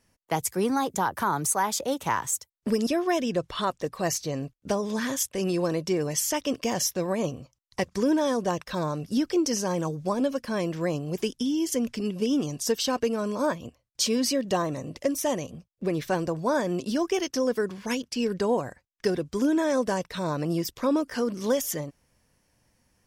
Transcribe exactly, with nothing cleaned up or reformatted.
That's greenlight.com slash ACAST. When you're ready to pop the question, the last thing you want to do is second-guess the ring. At Blue Nile dot com, you can design a one-of-a-kind ring with the ease and convenience of shopping online. Choose your diamond and setting. When you find the one, you'll get it delivered right to your door. Go to Blue Nile dot com and use promo code LISTEN.